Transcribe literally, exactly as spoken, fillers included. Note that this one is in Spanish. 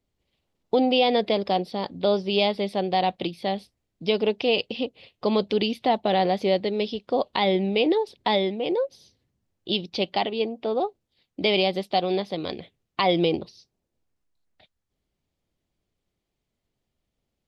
Un día no te alcanza, dos días es andar a prisas. Yo creo que como turista para la Ciudad de México, al menos, al menos, y checar bien todo, deberías de estar una semana, al menos.